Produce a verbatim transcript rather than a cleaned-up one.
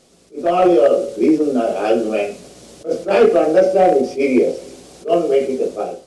with all your reason or argument, but try to understand it seriously. Don't make it a fight.